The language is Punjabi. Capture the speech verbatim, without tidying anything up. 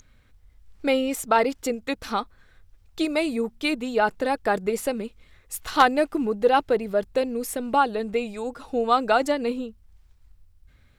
ਮੈਂ ਇਸ ਬਾਰੇ ਚਿੰਤਤ ਹਾਂ ਕੀ ਮੈਂ ਯੂਕੇ ਦੀ ਯਾਤਰਾ ਕਰਦੇ ਸਮੇਂ ਸਥਾਨਕ ਮੁਦਰਾ ਪਰਿਵਰਤਨ ਨੂੰ ਸੰਭਾਲਣ ਦੇ ਯੋਗ ਹੋਵਾਂਗਾ ਜਾਂ ਨਹੀਂ।